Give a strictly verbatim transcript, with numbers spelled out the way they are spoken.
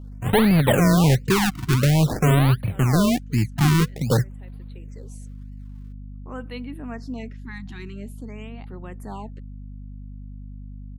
Saya tidak yakin sudah saya sudah itu sudah. Well, thank you so much, Nick, for joining us today for WhatsApp.